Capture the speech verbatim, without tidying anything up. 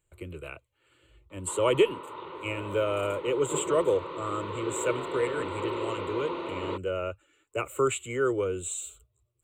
into that. And so I didn't. And uh, it was a struggle. Um, he was seventh grader and he didn't want to do it. And uh, that first year was